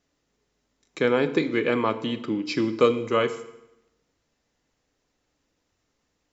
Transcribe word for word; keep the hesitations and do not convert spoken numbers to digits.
Can I Take The M R T to Chiltern Drive